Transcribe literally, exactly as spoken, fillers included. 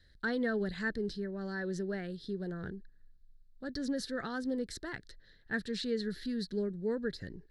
I know what happened here while I was away," he went on. "What does Mister Osmond expect, after she has refused Lord Warburton?"